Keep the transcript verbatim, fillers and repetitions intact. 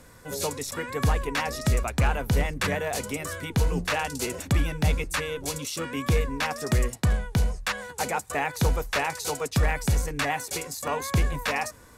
So descriptive like an adjective. I got a vendetta against people who patented being negative when you should be getting after it. I got facts over facts over tracks, this and that, spitting slow, spitting fast.